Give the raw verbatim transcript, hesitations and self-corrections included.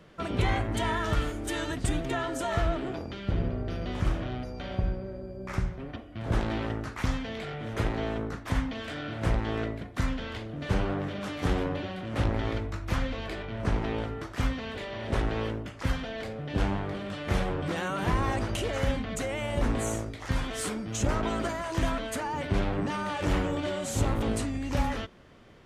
Get down till the truth comes up. Now I can't dance, so troubled and uptight, not able to suffer to that